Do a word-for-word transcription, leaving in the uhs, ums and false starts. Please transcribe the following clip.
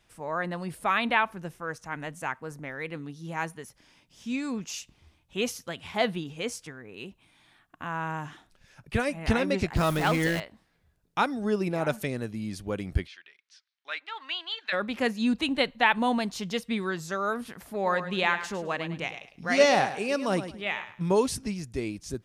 for. And then we find out for the first time that Zach was married, and he has this huge, his, like heavy history. Uh, can I can I, I make just, a comment here? It. I'm really not yeah. a fan of these wedding picture dates. Like, no, me neither, because you think that that moment should just be reserved for, for the, the actual, actual wedding day, day, right? Yeah, and, and like, like yeah. most of these dates that